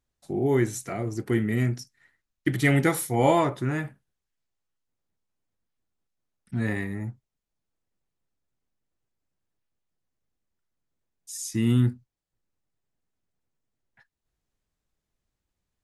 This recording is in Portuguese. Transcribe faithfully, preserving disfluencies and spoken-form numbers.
coisas, tal, os depoimentos. Tipo, tinha muita foto, né? É, sim.